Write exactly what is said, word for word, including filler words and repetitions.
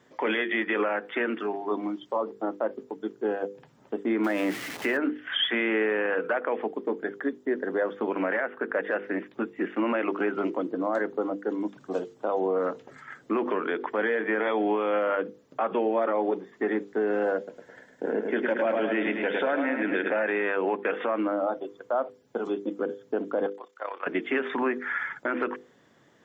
Colegii de la Centrul Municipal de Sănătate Publică să fie mai insistenți și dacă au făcut o prescripție, trebuiau să urmărească ca această instituție să nu mai lucreze în continuare până când nu se clarificau uh, lucrurile. Cu părere de rău, uh, a doua oară au desferit uh, circa patruzeci de persoane, dintre care o persoană a decedat. Trebuie să ne clarificăm care a fost cauza decesului, însă